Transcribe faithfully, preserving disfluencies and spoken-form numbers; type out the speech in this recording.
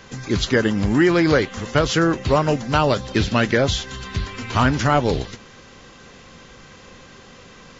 It's getting really late. Professor Ronald Mallett is my guest. Time travel.